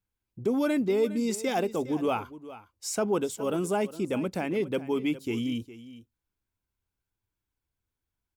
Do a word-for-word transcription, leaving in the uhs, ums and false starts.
Duk wurin da ya bi sai a riƙa guduwa, saboda tsoron zaki da mutane da dabbobi ke yi.